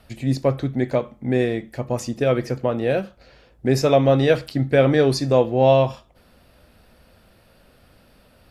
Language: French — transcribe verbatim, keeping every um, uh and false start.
J'utilise pas toutes mes, cap mes capacités avec cette manière, mais c'est la manière qui me permet aussi d'avoir